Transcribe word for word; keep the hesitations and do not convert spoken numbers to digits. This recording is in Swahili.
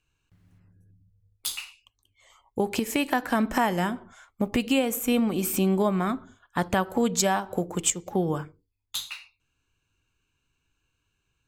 Ukifika Kampala, mupigie simu Isingoma, atakuja kukuchukua.